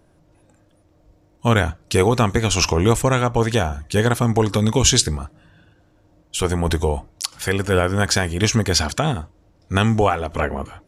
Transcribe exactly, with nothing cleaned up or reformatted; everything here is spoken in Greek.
Ωραία. Και εγώ όταν πήγα στο σχολείο φόραγα ποδιά και έγραφα με πολυτονικό σύστημα. Στο δημοτικό. Θέλετε δηλαδή να ξαναγυρίσουμε και σε αυτά? Να μην πω άλλα πράγματα.